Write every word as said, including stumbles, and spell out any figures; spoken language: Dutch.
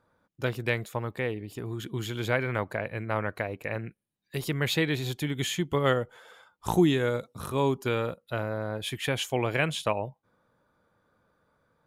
dat je denkt van oké, okay, weet je, hoe, hoe zullen zij er nou, ki- nou naar kijken? En weet je, Mercedes is natuurlijk een super goede, grote, uh, succesvolle renstal.